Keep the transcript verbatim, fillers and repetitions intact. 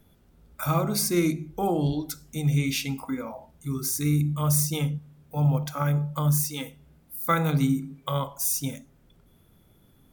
How to say old in Haitian Creole? You will say ancien. One more time, ancien. Finally, ancien.